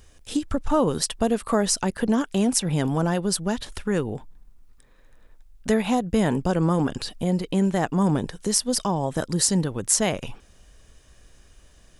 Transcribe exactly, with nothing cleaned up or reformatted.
He proposed, but of course I could not answer him when I was wet through. There had been but a moment, and in that moment this was all that Lucinda would say.